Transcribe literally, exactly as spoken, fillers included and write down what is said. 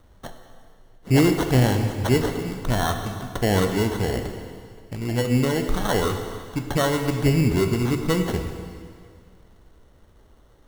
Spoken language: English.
Here comes this attack of the car local, and we have no power to tell of the danger that is approaching.